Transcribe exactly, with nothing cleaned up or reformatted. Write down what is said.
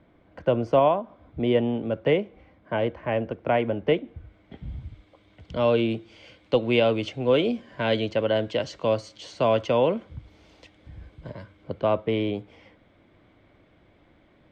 tầm gió miền mật tế hãy thèm thực trai bản tích rồi tục vì ở vị trí ngối hai những chạp đàm chả có so chốn và tòa bì